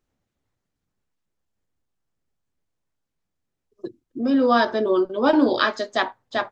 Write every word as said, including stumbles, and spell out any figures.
ไม่รู้อะแต่หนูหรือว่าหนูอาจจะจับจับ